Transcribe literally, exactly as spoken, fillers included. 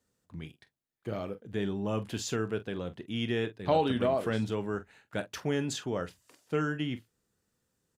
meat. Got it. They love to serve it. They love to eat it. They How love old to are bring your friends over. Got twins who are thirty,